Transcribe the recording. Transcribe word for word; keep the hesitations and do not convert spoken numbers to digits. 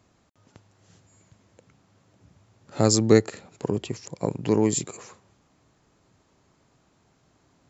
хасбек против абдурозиков